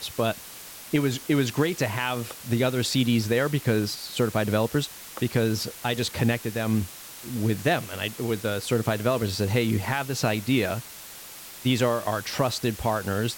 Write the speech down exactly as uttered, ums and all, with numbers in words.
but it was it was great to have the other C Ds there because certified developers, because I just connected them with them and I with the certified developers. I said, hey, you have this idea. These are our trusted partners.